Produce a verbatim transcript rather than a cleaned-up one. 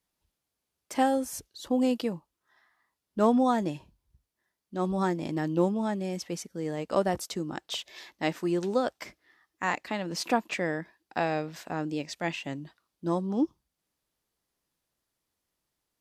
tells 송혜교, 너무하네. 너무하네. Now, 너무하네 is basically like, oh, that's too much. Now, if we look at kind of the structure of um, the expression, 너무,